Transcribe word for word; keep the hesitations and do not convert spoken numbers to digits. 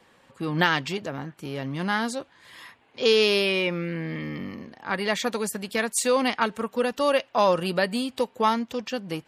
qui un Hagi davanti al mio naso, e mh, ha rilasciato questa dichiarazione: al procuratore ho ribadito quanto già detto